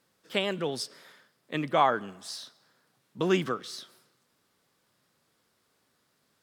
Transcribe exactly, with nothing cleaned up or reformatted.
candles in the gardens. Believers.